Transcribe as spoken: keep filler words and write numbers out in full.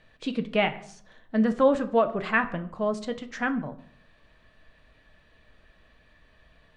She could guess, and the thought of what would happen caused her to tremble.